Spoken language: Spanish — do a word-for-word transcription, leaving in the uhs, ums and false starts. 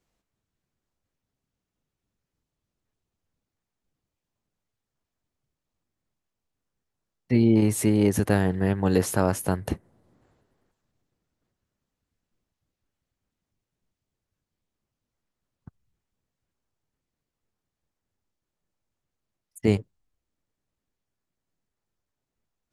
Sí, sí, eso también me molesta bastante. Sí.